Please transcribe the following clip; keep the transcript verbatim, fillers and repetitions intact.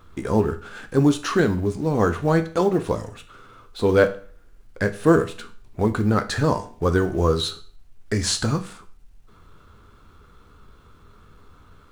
the elder, and was trimmed with large white elderflowers, so that at first one could not tell whether it was a stuff